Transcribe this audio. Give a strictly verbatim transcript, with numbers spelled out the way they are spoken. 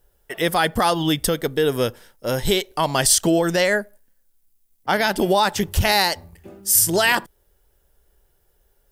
if I probably took a bit of a, a hit on my score there, I got to watch a cat slap